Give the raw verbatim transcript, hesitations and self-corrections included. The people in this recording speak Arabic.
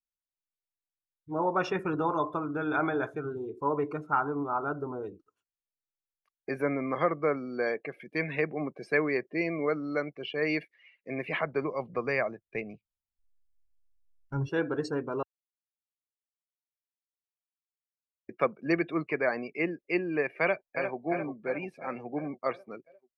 ما هو بقى شايف إن دوري الأبطال ده الأمل الأخير ليه، فهو بيكافح عليهم على قد ما يقدر. إذًا النهارده الكفتين هيبقوا متساويتين والّا أنت شايف إن في حد له أفضلية على التاني؟ أنا شايف باريس هيبقى لها طب ليه بتقول كده؟ يعني إيه ال إيه اللي فرق هجوم باريس عن هجوم أرسنال؟